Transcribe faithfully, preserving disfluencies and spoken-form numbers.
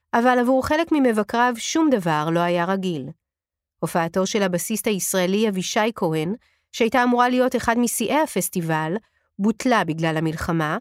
אבל עבור חלק ממבקריו שום דבר לא היה רגיל. הופעתו של הבסיסט הישראלי אבישי כהן, שהייתה אמורה להיות אחד משיאי הפסטיבל, בוטלה בגלל המלחמה,